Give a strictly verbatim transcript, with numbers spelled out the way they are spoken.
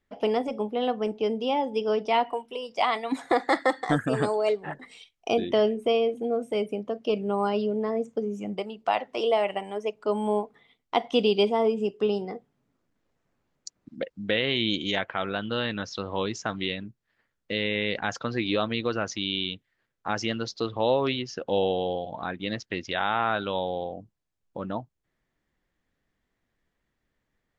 Apenas se cumplen los veintiún días, digo, ya cumplí, ya no más, y no vuelvo. Sí. Entonces, no sé, siento que no hay una disposición de mi parte y la verdad no sé cómo adquirir esa disciplina. Ve, ve, y, y acá hablando de nuestros hobbies también, eh, ¿has conseguido amigos así haciendo estos hobbies o alguien especial o, o no?